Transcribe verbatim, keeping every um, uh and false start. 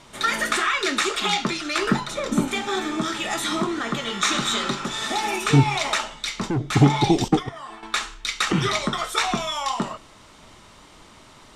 Eyes of diamonds, you can't beat me. Step up and walk your ass home like an Egyptian. Hey, yeah! Oh,